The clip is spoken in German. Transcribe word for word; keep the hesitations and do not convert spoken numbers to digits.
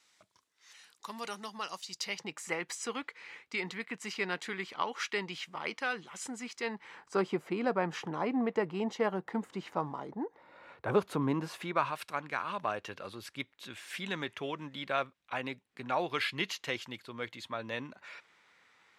Kommen wir doch nochmal auf die Technik selbst zurück. Die entwickelt sich ja natürlich auch ständig weiter. Lassen sich denn solche Fehler beim Schneiden mit der Genschere künftig vermeiden? Da wird zumindest fieberhaft dran gearbeitet. Also es gibt viele Methoden, die da eine genauere Schnitttechnik, so möchte ich es mal nennen,